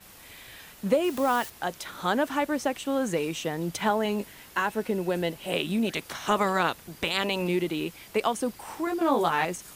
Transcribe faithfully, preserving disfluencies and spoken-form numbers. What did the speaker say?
They brought a ton of hypersexualization, telling African women, hey, you need to cover up, banning nudity. They also criminalized